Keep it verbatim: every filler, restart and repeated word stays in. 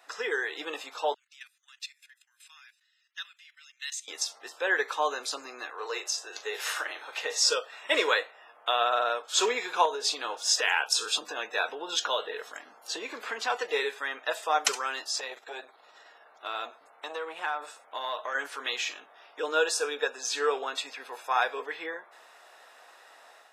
clear, even if you called them D F one, two, three, four, five, that would be really messy. It's, it's better to call them something that relates to the data frame. Okay, so anyway, uh, so we could call this, you know, stats or something like that, but we'll just call it data frame. So you can print out the data frame, F five to run it, save, good. Uh, and there we have uh, our information. You'll notice that we've got the zero, one, two, three, four, five over here.